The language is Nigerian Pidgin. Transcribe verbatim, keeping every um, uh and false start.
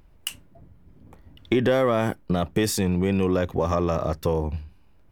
Idara na person wey no like wahala at all.